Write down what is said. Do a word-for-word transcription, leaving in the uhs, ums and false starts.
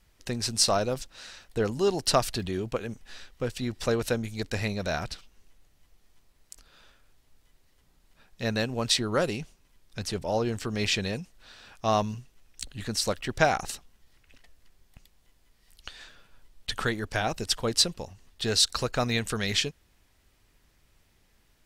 things inside of. They're a little tough to do, but, but if you play with them, you can get the hang of that. And then once you're ready, once you have all your information in, um, you can select your path. To create your path, it's quite simple. Just click on the information.